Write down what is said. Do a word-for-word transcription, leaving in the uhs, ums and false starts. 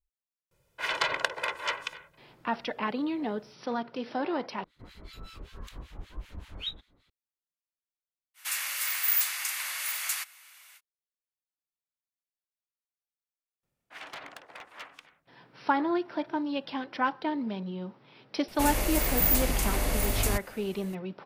After adding your notes, select a photo attachment. Finally, click on the Account drop-down menu to select the appropriate account for which you are creating the report.